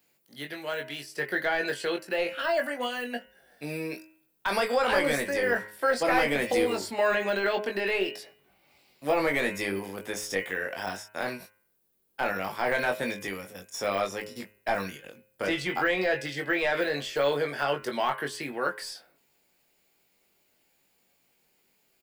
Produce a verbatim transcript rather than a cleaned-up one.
You didn't want to be sticker guy in the show today? Hi, everyone. Mm, I'm like, what am I, I going to do? First what guy am I gonna do this morning when it opened at eight. What am I going to do with this sticker? Uh, I'm, I don't know. I got nothing to do with it. So I was like, you, I don't need it. But did you bring uh, Did you bring Evan and show him how democracy works?